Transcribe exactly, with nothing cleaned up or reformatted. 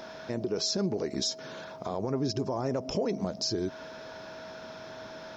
And at assemblies, uh, one of his divine appointments is